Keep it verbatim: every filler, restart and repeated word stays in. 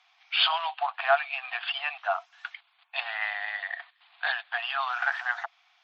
solo porque alguien defienda eh, el periodo del régimen